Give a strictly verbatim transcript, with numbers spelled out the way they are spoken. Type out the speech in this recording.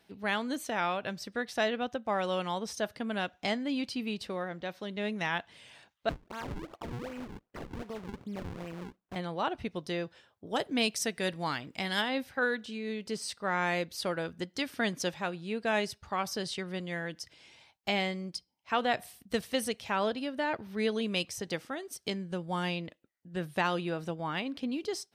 round this out, I'm super excited about the Barlow and all the stuff coming up and the U T V tour. I'm definitely doing that. But I've always struggled with knowing, and a lot of people do, what makes a good wine. And I've heard you describe sort of the difference of how you guys process your vineyards and how that the physicality of that really makes a difference in the wine, the value of the wine. Can you just